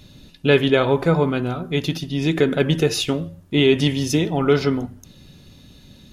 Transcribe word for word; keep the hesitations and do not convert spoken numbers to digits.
La villa Rocca Romana est utilisée comme habitation et est divisée en logements.